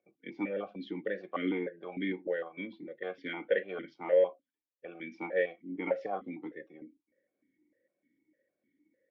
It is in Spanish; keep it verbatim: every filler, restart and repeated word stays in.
esa no era la función principal de, de un videojuego, ¿no? Sino que hacían tergiversado el mensaje gracias al competitivo.